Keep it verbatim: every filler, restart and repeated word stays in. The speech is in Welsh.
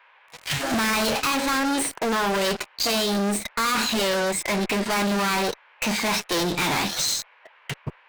Mae Evans, Lloyd, James a Hughes yn gyfenwau cyffredin eraill.